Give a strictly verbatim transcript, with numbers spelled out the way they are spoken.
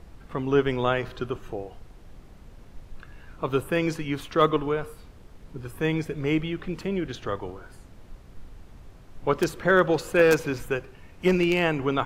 from living life to the full. Of the things that you've struggled with, with the things that maybe you continue to struggle with. What this parable says is that in the end, when the